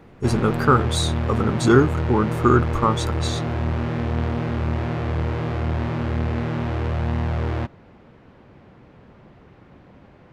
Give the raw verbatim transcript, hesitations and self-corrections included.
is an occurrence of an observed or inferred process.